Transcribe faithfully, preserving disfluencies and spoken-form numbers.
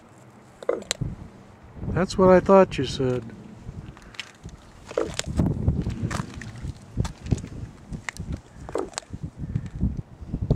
That's what I thought you said.